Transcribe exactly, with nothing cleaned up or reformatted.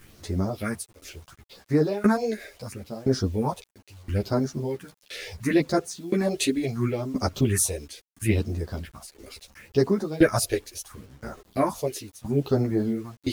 Thema Reizüberflutung. Wir lernen das lateinische Wort, die lateinischen Worte, Delectationem tibi nullam adolescent. Sie hätten dir keinen Spaß gemacht. Der kulturelle Aspekt ist folgender. Auch von Cicero können wir hören, ich